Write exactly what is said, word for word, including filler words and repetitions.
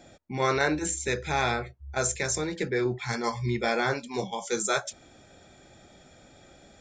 مانند سپر از کسانی که به او پناه میبرند محافظت